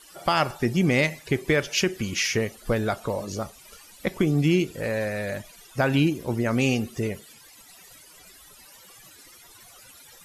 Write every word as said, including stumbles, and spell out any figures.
parte di me che percepisce quella cosa. E quindi eh, da lì ovviamente